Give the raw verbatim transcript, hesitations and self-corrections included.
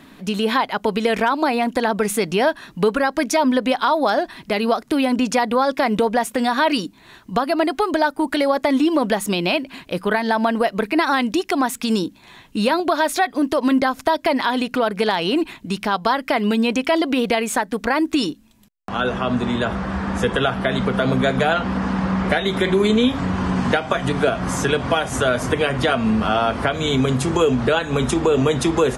Dilihat apabila ramai yang telah bersedia beberapa jam lebih awal dari waktu yang dijadualkan dua belas tiga puluh hari. Bagaimanapun berlaku kelewatan lima belas minit, ekoran laman web berkenaan dikemas kini. Yang berhasrat untuk mendaftarkan ahli keluarga lain dikabarkan menyediakan lebih dari satu peranti. Alhamdulillah, setelah kali pertama gagal, kali kedua ini dapat juga selepas uh, setengah jam uh, kami mencuba dan mencuba mencuba